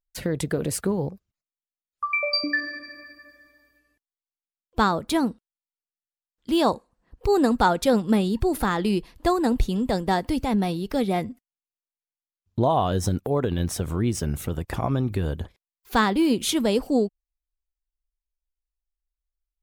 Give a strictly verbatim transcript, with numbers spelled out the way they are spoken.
her to go to school. 保证。六，不能保证每一部法律都能平等地对待每一个人。Law is an ordinance of reason for the common good. 法律是维护